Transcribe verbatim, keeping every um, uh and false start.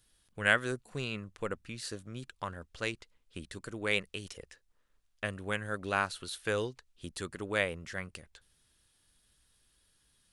Whenever the queen put a piece of meat on her plate, he took it away and ate it. And when her glass was filled, he took it away and drank it.